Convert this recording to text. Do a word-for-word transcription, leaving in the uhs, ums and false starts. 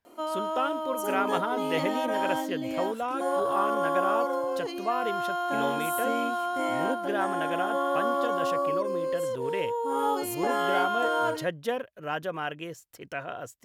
सुल्तानपुरग्रामः देहलीनगरस्य धौला कुआन् नगरात् चत्वारिंशत् किलोमीटर्, गुरुग्रामनगरात् पञ्चदश किलोमीटर् दूरे गुरुग्राम-झज्जर राजमार्गे स्थितः अस्ति।